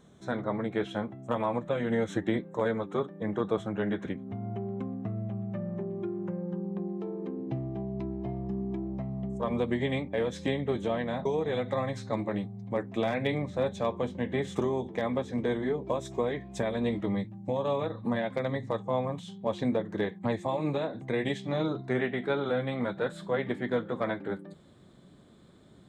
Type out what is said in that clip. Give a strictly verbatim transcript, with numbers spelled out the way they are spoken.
and Communication from Amartha University, Coimbatore in two thousand twenty-three. From the beginning, I was keen to join a core electronics company, but landing such opportunities through campus interview was quite challenging to me. Moreover, my academic performance wasn't that great. I found the traditional theoretical learning methods quite difficult to connect with.